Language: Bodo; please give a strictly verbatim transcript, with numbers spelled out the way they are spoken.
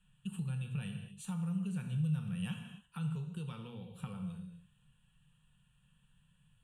खुगानिफ्राय सामब्राम गोजानि मोनामनाया आंखौ गोबाल' खालामो।